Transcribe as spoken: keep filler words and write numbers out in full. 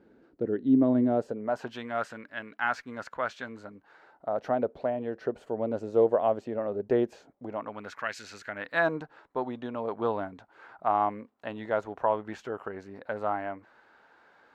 that are emailing us and messaging us and, and asking us questions and uh, trying to plan your trips for when this is over. Obviously, you don't know the dates. We don't know when this crisis is going to end, but we do know it will end. Um, and you guys will probably be stir crazy, as I am.